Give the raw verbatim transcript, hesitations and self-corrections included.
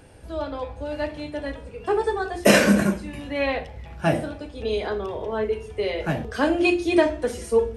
とあの声掛けいただいた時、たまたま私が途中で、はい、その時にあのお会いできて、はい、感激だったし、そっ